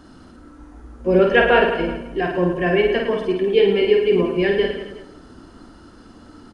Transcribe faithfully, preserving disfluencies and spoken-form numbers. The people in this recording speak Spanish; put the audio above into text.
Por otra parte, la compraventa constituye el medio primordial de